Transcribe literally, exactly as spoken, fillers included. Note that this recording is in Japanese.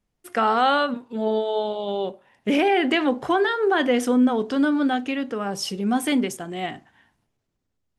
ですか？もう、えー、でもコナンまでそんな大人も泣けるとは知りませんでしたね。